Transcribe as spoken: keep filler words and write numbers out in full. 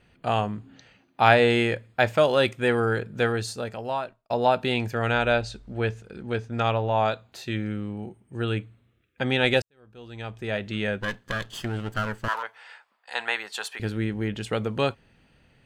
Um, I I felt like there were there was like a lot a lot being thrown at us with with not a lot to really. I mean, I guess they were building up the idea that, that she was without her father, and maybe it's just because we we just read the book.